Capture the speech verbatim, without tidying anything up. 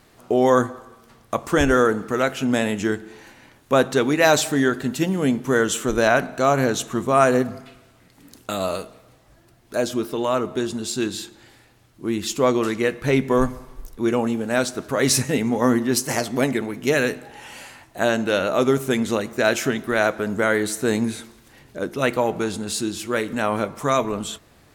or a printer and production manager. But uh, we'd ask for your continuing prayers for that. God has provided, uh, as with a lot of businesses, we struggle to get paper. We don't even ask the price anymore. We just ask, when can we get it? And uh, other things like that, shrink wrap and various things, uh, like all businesses right now, have problems.